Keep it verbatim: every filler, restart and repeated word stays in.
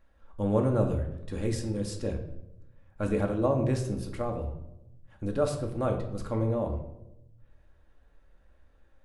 on one another to hasten their step, as they had a long distance to travel, and the dusk of night was coming on.